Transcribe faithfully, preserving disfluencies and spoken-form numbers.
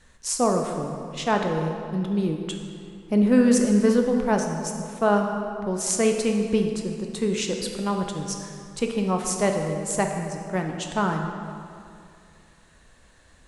sorrowful, shadowy, and mute, in whose invisible presence the firm, pulsating beat of the two ships' chronometers, ticking off steadily the seconds of Greenwich time,